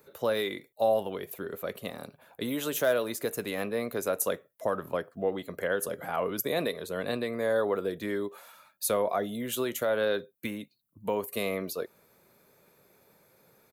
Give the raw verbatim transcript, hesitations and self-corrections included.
play all the way through if I can. I usually try to at least get to the ending because that's like part of like what we compare. It's like, how was the ending? Is there an ending there? What do they do? So I usually try to beat both games like